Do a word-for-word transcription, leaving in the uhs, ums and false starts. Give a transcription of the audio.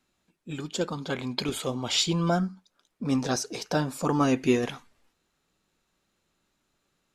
Lucha contra el intruso Machine Man mientras está en forma de piedra.